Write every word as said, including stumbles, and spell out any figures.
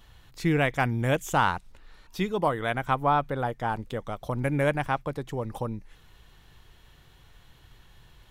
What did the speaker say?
ชื่อรายการเนิร์ดศาสตร์ชื่อก็บอกอยู่แล้วนะครับว่าเป็นรายการเกี่ยวกับคนเนิร์ดๆนะครับก็จะชวนคน